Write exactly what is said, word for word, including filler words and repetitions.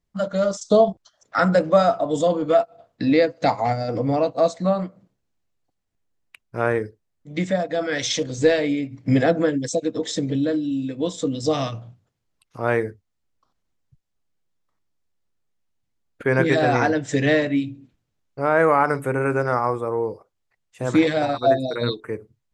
عندك يا اسطى، عندك بقى ابو ظبي بقى اللي هي بتاع الامارات اصلا. ايوه. دي فيها جامع الشيخ زايد من اجمل المساجد، اقسم بالله اللي بص اللي ظهر. ايوه. في هناك إيه فيها تاني؟ علم فراري. ايوه، عالم فريرة ده انا عاوز اروح عشان أنا بحب وفيها عربيات الفراري وكده.